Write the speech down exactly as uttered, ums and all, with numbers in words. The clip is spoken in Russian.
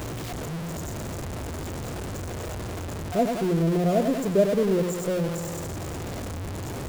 Афина, мы рады тебя приветствовать.